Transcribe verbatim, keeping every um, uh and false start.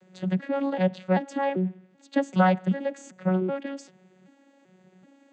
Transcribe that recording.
to the kernel at runtime. It's just like the Linux kernel modus.